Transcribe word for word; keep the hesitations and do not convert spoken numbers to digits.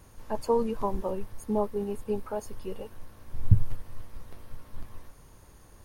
I told you, homeboy, smuggling is being prosecuted.